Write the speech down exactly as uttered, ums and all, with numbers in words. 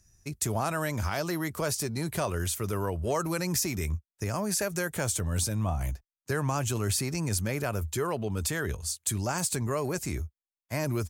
To honoring highly requested new colors for their award-winning seating, they always have their customers in mind. Their modular seating is made out of durable materials to last and grow with you. And with